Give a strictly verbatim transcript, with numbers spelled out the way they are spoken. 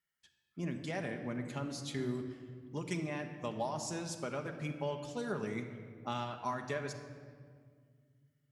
you know, get it when it comes to looking at the losses, but other people clearly uh, are devastated